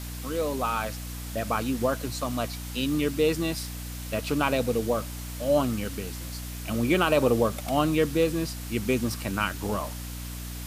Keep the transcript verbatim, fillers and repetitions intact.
realize that by you working so much in your business that you're not able to work on your business. And when you're not able to work on your business, your business cannot grow.